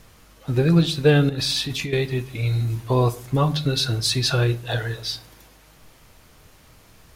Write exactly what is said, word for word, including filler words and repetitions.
The village then is situated in both mountainous and seaside areas.